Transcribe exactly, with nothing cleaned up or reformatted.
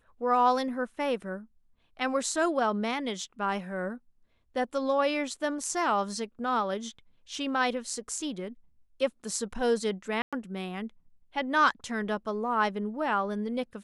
were all in her favor, and were so well managed by her that the lawyers themselves acknowledged she might have succeeded if the supposed drowned man had not turned up alive and well in the nick of